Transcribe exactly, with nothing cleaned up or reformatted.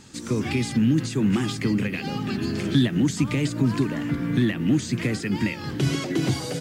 Que es mucho más que un regalo. La música es cultura. La música es empleo.